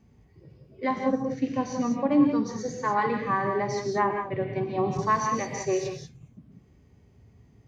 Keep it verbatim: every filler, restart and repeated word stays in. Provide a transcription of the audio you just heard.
La fortificación por entonces estaba alejada de la ciudad, pero tenía un fácil acceso.